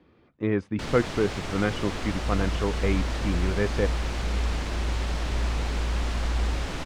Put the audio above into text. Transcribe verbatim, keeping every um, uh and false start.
is the spokesperson for the National Student Financial Aid Scheme with S F.